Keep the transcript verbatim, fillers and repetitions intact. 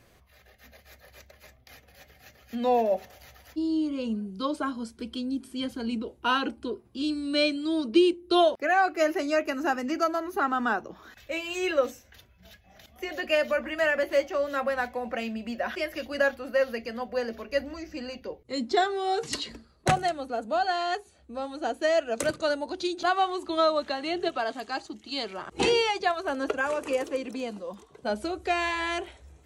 No. Miren, dos ajos pequeñitos y ha salido harto y menudito. Creo que el señor que nos ha vendido no nos ha mamado. En hilos. Siento que por primera vez he hecho una buena compra en mi vida. Tienes que cuidar tus dedos de que no vuele porque es muy filito. Echamos. Ponemos las bolas. Vamos a hacer refresco de mocochinchi. Lavamos con agua caliente para sacar su tierra. Y echamos a nuestra agua que ya está hirviendo. Azúcar.